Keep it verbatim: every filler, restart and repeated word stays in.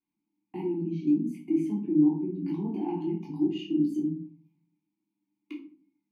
À l'origine, c'était simplement une grande arête rocheuse.